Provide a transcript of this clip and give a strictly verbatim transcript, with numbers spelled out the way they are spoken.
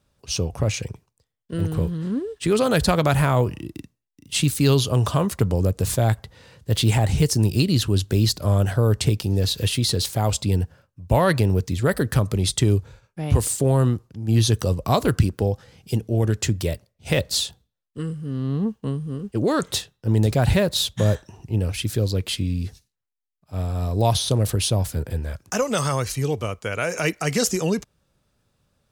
soul crushing, end mm-hmm. quote. She goes on to talk about how she feels uncomfortable that the fact that she had hits in the eighties was based on her taking this, as she says, Faustian bargain with these record companies to right. perform music of other people in order to get hits. Mm-hmm, mm-hmm. It worked. I mean, they got hits, but you know, she feels like she uh, lost some of herself in, in that. I don't know how I feel about that. I, I, I guess the only